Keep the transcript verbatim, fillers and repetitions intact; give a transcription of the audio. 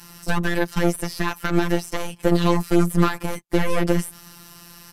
So better place to shop for Mother's Day than Whole Foods Market. There you just